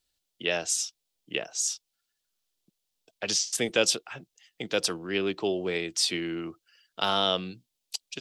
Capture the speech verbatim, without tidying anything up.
Yes. Yes. I just think that's I think that's a really cool way to um